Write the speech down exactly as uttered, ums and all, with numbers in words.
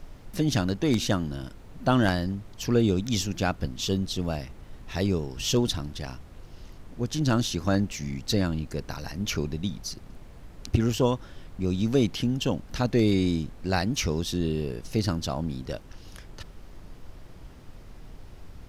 分享的对象呢，当然除了有艺术家本身之外，还有收藏家。我经常喜欢举这样一个打篮球的例子，比如说有一位听众，他对篮球是非常着迷的，